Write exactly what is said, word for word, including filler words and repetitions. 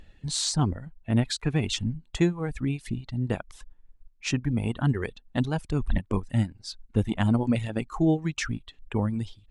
In summer, an excavation, two or three feet in depth, should be made under it and left open at both ends, that the animal may have a cool retreat during the heat.